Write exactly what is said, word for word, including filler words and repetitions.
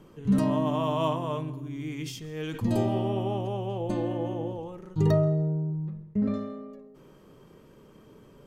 languisce il cor.